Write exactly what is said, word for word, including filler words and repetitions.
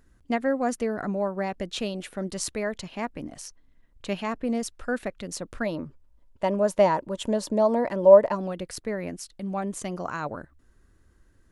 Never was there a more rapid change from despair to happiness, to happiness perfect and supreme, than was that which Miss Milner and Lord Elmwood experienced in one single hour.